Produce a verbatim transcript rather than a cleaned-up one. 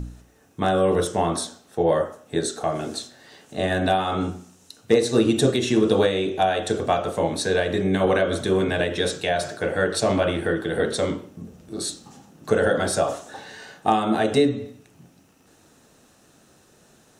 my little response for his comments. And um, basically he took issue with the way I took about the foam, said I didn't know what I was doing, that I just guessed it could have hurt somebody, hurt, could have hurt some, could have hurt myself. Um, I did